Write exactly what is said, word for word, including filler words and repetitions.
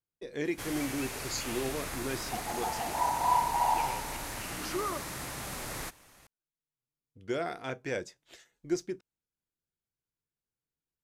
Рекомендует снова носить маски. Да, опять. Госпиталь.